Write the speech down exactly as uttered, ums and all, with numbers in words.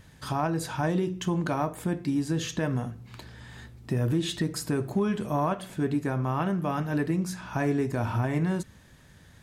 zentrales Heiligtum gab für diese Stämme. Der wichtigste Kultort für die Germanen waren allerdings heilige Haine.